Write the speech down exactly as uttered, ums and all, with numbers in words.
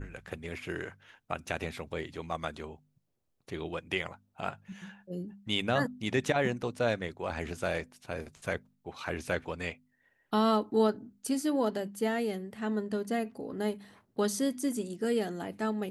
肯定是啊，家庭生活也就慢慢就这个稳定了啊。嗯，你呢？你的家人都在美国，还是在在在国还是在国内？呃，我其实我的家人他们都在国内，我是自己一个人来到美